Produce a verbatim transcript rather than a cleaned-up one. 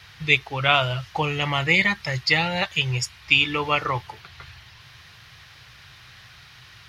Decorada con la madera tallada en estilo barroco.